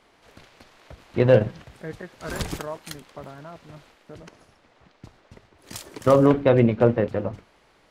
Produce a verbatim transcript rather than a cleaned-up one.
किधर? अरे ड्रॉप नहीं पड़ा है ना अपना, चलो ड्रॉप लूट के अभी निकलते हैं, चलो।